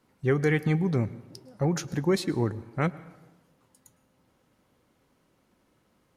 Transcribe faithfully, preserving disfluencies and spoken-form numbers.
Я ударять не буду, а лучше пригласи Олю, а?